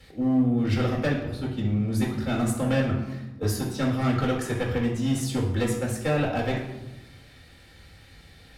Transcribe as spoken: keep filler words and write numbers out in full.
où, je le rappelle pour ceux qui nous écouteraient à l'instant même, se tiendra un colloque cet après-midi sur Blaise Pascal avec